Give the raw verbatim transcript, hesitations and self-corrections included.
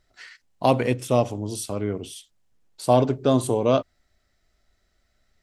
Abi etrafımızı sarıyoruz. Sardıktan sonra